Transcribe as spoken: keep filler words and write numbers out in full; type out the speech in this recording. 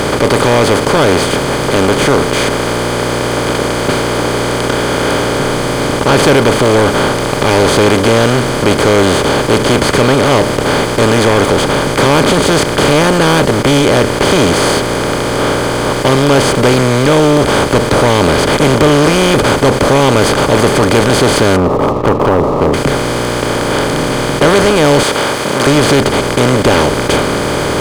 but the cause of Christ and the church. I've said it before, I'll say it again because it keeps coming up in these articles. Consciences cannot be at peace unless they know the promise and believe the promise of the forgiveness of sin for Christ's sake. Everything else leaves it in doubt.